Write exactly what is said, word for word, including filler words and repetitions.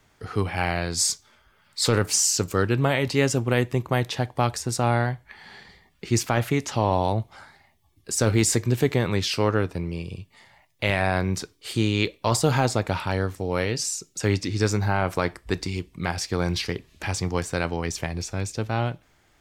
who has sort of subverted my ideas of what I think my checkboxes are. He's five feet tall, so he's significantly shorter than me. And he also has like a higher voice. So he he doesn't have like the deep, masculine, straight passing voice that I've always fantasized about.